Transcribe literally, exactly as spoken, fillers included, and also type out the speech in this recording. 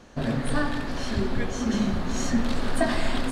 사, 시, 시, 시작.